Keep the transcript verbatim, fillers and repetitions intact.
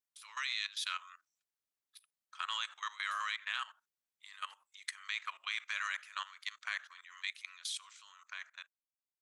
story is um, kind of like where we are right now. You know, you can make a way better economic impact when you're making a social impact that